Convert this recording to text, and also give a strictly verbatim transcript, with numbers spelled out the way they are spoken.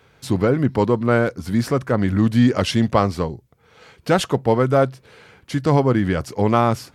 sú veľmi podobné s výsledkami ľudí a šimpanzov. Ťažko povedať, či to hovorí viac o nás